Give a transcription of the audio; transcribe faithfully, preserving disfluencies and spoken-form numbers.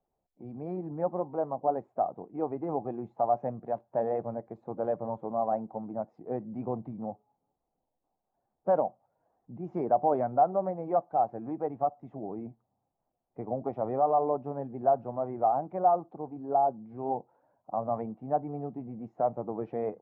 I miei- il mio problema qual è stato? Io vedevo che lui stava sempre al telefono e che il suo telefono suonava in combinazione, eh, di continuo. Però di sera poi andandomene io a casa e lui per i fatti suoi, che comunque aveva l'alloggio nel villaggio, ma aveva anche l'altro villaggio a una ventina di minuti di distanza dove c'è